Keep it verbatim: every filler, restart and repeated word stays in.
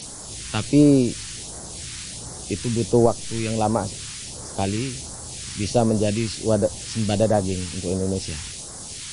Tapi itu butuh waktu yang lama sekali bisa menjadi sembada daging untuk Indonesia.